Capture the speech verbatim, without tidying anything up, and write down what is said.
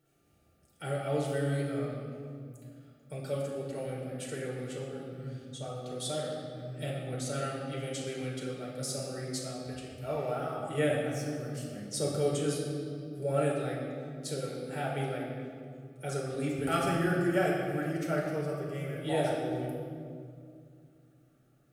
I, I was very um, uncomfortable throwing like straight over the shoulder, mm-hmm. so I would throw sidearm. And when sidearm eventually went to like a submarine style pitching. Oh wow! Yeah, that's super interesting. So coaches wanted like to have me like as a relief pitcher. I was like, you're yeah. Where do you try to close out the game? If yeah. possible?